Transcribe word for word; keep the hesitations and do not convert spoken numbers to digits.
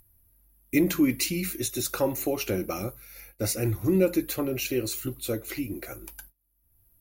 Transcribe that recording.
Intuitiv ist es kaum vorstellbar, dass ein hunderte Tonnen schweres Flugzeug fliegen kann.